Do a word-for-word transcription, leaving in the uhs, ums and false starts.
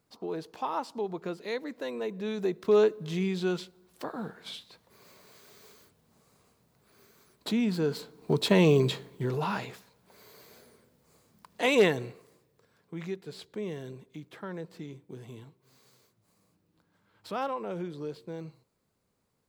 It's possible because everything they do, they put Jesus first. Jesus will change your life. And we get to spend eternity with him. So I don't know who's listening.